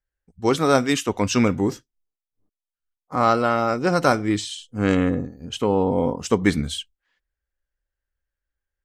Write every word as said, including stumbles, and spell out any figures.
μπορείς να τα δεις στο consumer booth, αλλά δεν θα τα δεις ε, στο, στο business.